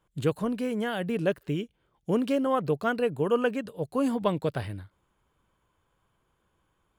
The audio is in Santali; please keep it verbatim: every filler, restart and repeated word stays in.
ᱡᱚᱠᱷᱚᱱ ᱜᱮ ᱤᱧᱟᱹᱜ ᱟᱹᱰᱤ ᱞᱟᱹᱠᱛᱤ ᱩᱱᱜᱮ ᱱᱚᱶᱟ ᱫᱳᱠᱟᱱ ᱨᱮ ᱜᱚᱲᱚ ᱞᱟᱹᱜᱤᱫ ᱚᱠᱚᱭ ᱦᱚᱸ ᱵᱟᱝ ᱠᱚ ᱛᱟᱦᱮᱱᱟ ᱾